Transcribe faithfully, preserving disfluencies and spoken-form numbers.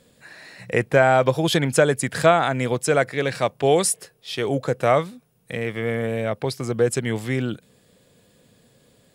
את הבחור שנמצא לצדך, אני רוצה להקריא לך פוסט שהוא כתב, והפוסט הזה בעצם יוביל